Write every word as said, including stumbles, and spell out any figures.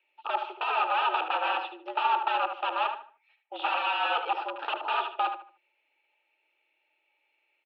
principal à voir, bah, bah, je suis déjà un peu avec Sarah, genre, euh, ils sont très proches.